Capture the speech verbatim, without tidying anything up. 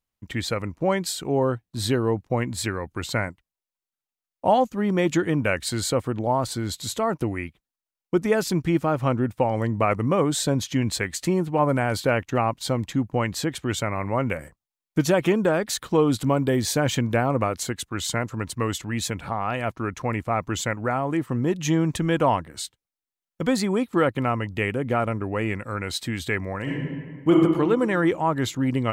two seven points, or zero point zero percent. All three major indexes suffered losses to start the week, with the S and P five hundred falling by the most since June sixteenth, while the Nasdaq dropped some two point six percent on Monday. The tech index closed Monday's session down about six percent from its most recent high after a twenty-five percent rally from mid-June to mid-August. A busy week for economic data got underway in earnest Tuesday morning, with the preliminary August reading on